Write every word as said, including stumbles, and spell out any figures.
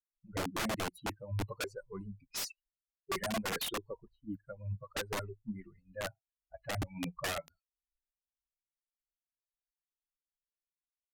nga Uganda ekiika mu mpaka za Olympics era nga yasooka kukiika mu mpaka za lukumi lwenda ataano mu mukaaga.